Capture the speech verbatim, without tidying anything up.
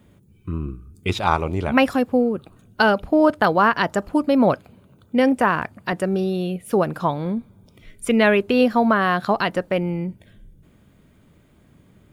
อืม เอช อาร์ เรานี่แหละไม่ค่อยพูดเอ่อพูดแต่ว่าอาจจะพูดไม่หมดเนื่องจากอาจจะมีส่วนของ seniority เข้ามาเขาอาจจะเป็น